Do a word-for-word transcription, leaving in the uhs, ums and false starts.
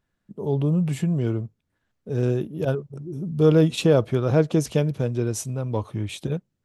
olduğunu düşünmüyorum. Ee, yani böyle şey yapıyorlar. Herkes kendi penceresinden bakıyor işte.